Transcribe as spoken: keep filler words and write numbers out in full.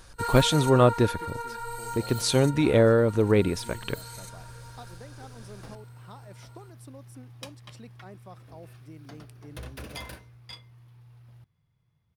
The questions were not difficult. They concerned the error of the radius vector.